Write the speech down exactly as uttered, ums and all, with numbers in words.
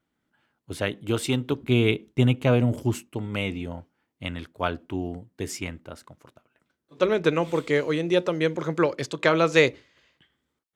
O sea, yo siento que tiene que haber un justo medio en el cual tú te sientas confortable. Totalmente, no, porque hoy en día también, por ejemplo, esto que hablas de